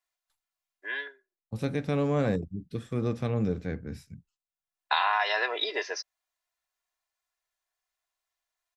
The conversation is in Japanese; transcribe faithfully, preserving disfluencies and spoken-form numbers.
うん。お酒頼まないでずっとフード頼んでるタイプですね。ああ、いや、でもいいですね。